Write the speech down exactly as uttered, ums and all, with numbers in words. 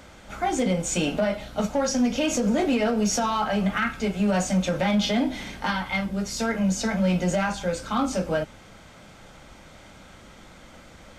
presidency. But of course, in the case of Libya, we saw an active U S intervention uh, and with certain, certainly disastrous consequences.